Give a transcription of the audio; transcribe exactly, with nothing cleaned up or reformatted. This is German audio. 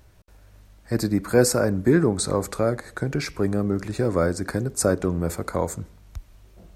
Hätte die Presse einen Bildungsauftrag, könnte Springer möglicherweise keine Zeitungen mehr verkaufen.